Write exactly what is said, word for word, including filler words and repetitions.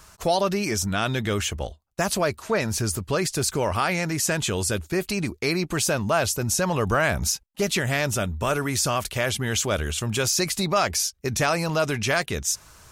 Quality is non-negotiable. That's why Quince is the place to score high-end essentials at fifty to eighty percent less than similar brands. Get your hands on buttery soft cashmere sweaters from just sixty bucks, Italian leather jackets,